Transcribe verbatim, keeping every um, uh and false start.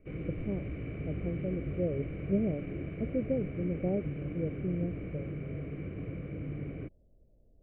The pot had something to do. Yes, I could go in the garden if you had seen yesterday.